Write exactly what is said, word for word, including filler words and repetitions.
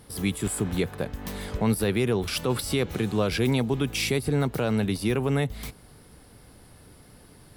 развитию субъекта. Он заверил, что все предложения будут тщательно проанализированы